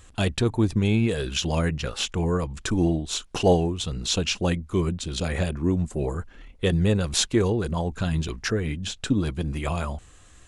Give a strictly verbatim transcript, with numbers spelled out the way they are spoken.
I took with me as large a store of tools, clothes, and such like goods as I had room for, and men of skill in all kinds of trades, to live in the isle.